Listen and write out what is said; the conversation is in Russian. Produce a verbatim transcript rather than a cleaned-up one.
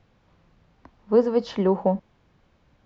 вызвать шлюху